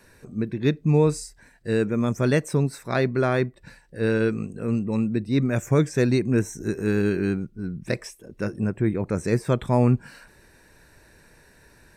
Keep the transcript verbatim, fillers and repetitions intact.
mit Rhythmus, äh, wenn man verletzungsfrei bleibt äh, und, und mit jedem Erfolgserlebnis äh, wächst das, natürlich auch das Selbstvertrauen.